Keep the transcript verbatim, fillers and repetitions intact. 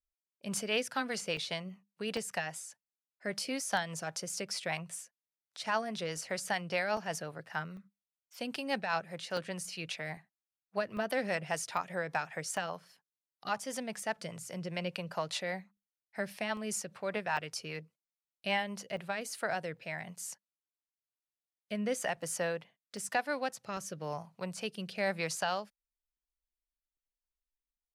In today's conversation, we discuss her two sons' autistic strengths, challenges her son Daryl has overcome, thinking about her children's future, what motherhood has taught her about herself, autism acceptance in Dominican culture, her family's supportive attitude, and advice for other parents. In this episode, discover what's possible when taking care of yourself